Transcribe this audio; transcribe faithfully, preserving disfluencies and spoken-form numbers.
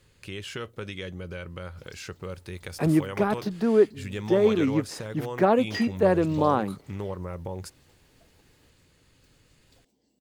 Később pedig egy mederbe söpörték ezt a and folyamatot. You've got to do it és ugye ma Magyarországon you've, you've got to keep that in mind. Normál bank